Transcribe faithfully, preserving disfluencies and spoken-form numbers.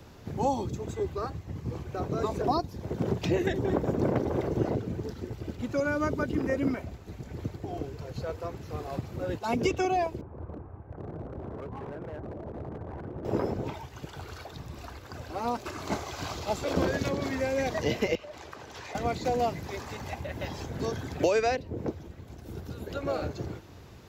Oh çok soğuk lan. Bir tane daha içsem. Bat. Git oraya bak bakayım derin mi? Oo taşlar tam şu an altında ve lan git oraya. Ha. Asıl balina bu birader. Hay maşallah. Boy ver. Tuttu mu?